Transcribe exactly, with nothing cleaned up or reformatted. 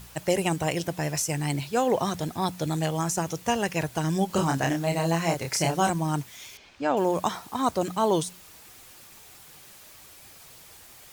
perjantai-iltapäivässä ja näin jouluaaton aattona me ollaan saatu tällä kertaa mukaan tänne meidän lähetykseen. Varmaan jouluaaton alus